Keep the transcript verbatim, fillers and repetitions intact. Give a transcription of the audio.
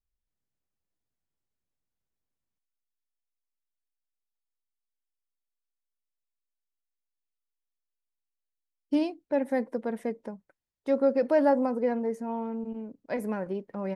Sí, perfecto, perfecto. Yo creo que pues las más grandes son, es Madrid, obviamente.